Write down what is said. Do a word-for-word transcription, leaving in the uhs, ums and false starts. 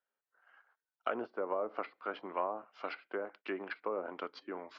Eines der Wahlversprechen war, verstärkt gegen Steuerhinterziehung